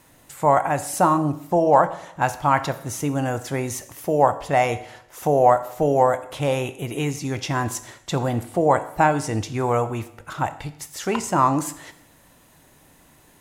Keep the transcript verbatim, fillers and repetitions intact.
for a song four as part of the C one oh three's four play for four K. It is your chance to win four thousand euro. We've picked three songs